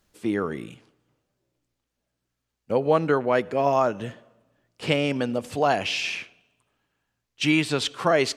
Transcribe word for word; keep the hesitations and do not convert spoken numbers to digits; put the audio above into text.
theory. No wonder why God came in the flesh. Jesus Christ